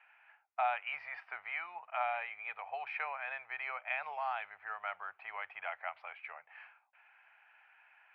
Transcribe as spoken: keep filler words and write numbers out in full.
Uh, easiest to view, uh, you can get the whole show and in video and live if you're a member at T Y T dot com slash join.